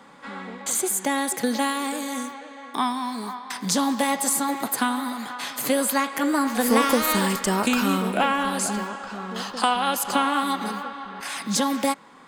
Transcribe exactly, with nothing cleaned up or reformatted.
Sisters collide. Oh, jump back to summertime. Feels like another life. Vocalfied dot com. Hearts climbing. Jump back.